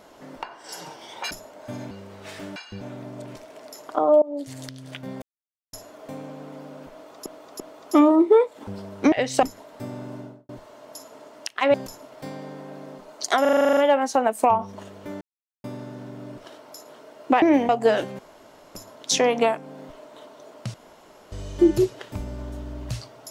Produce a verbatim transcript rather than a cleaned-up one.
Oh. Mm-hmm. So, I mean, I'm gonna on the floor. But mm, so good. It's really good. Mm-hmm.